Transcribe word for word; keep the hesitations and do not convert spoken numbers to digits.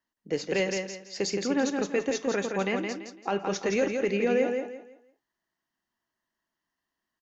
Després se situen els profetes corresponents al posterior període